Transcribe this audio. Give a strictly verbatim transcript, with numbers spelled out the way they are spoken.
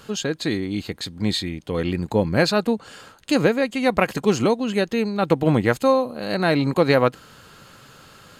Έτσι, είχε ξυπνήσει το ελληνικό μέσα του και βέβαια και για πρακτικούς λόγους, γιατί να το πούμε γι' αυτό, ένα ελληνικό διαβατήριο